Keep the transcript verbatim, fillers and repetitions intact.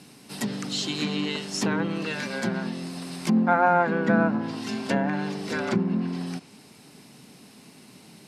She is under. I love that girl.